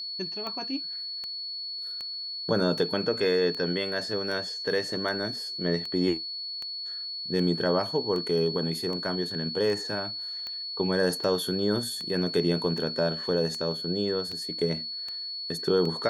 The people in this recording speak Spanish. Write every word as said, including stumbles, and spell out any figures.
del trabajo a ti? Bueno, te cuento que también hace unas tres semanas me despedí de mi trabajo porque, bueno, hicieron cambios en la empresa. Como era de Estados Unidos, ya no querían contratar fuera de Estados Unidos, así que estuve buscando.